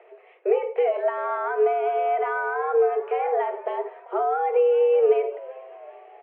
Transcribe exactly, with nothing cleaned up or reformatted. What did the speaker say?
मिथिला में राम खेलत होरी मिथ